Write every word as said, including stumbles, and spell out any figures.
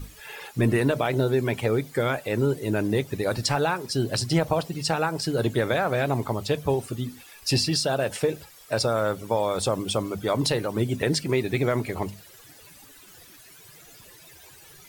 Men det ændrer bare ikke noget ved, at man kan jo ikke gøre andet end at nægte det. Og det tager lang tid. Altså de her poster, de tager lang tid, og det bliver værre og værre, når man kommer tæt på, fordi til sidst så er der et felt, altså, hvor, som, som bliver omtalt, om ikke i danske medier. Det kan være, man kan kon-